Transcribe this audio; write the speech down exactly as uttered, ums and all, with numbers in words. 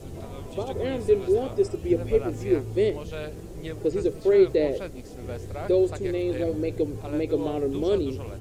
Bob Arum didn't want this to be a pay-per-view event because he's afraid that those two names won't make a make amount of money.